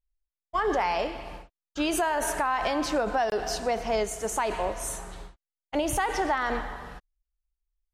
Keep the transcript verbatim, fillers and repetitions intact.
One day, Jesus got into a boat with his disciples, and he said to them,